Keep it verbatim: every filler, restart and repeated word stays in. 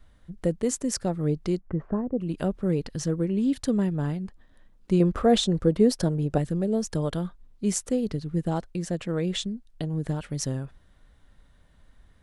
that this discovery did decidedly operate as a relief to my mind, the impression produced on me by the miller's daughter is stated without exaggeration and without reserve.